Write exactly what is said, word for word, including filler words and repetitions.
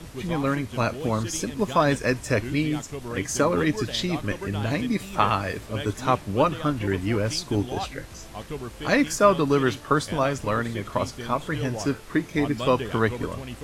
Teaching and learning platform simplifies EdTech needs and accelerates achievement in ninety-five of the top one hundred U S school districts. iExcel delivers personalized learning across a comprehensive pre K through twelve curriculum,